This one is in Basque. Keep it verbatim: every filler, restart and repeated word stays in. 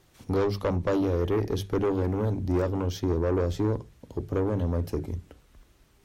Gauss kanpaia ere espero genuen diagnosi, ebaluazio, proben emaitzekin.